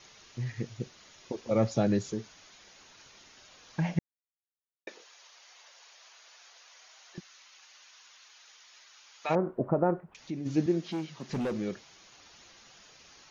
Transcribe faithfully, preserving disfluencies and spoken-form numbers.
Fotoğraf sahnesi. Ben o kadar küçükken izledim ki hatırlamıyorum.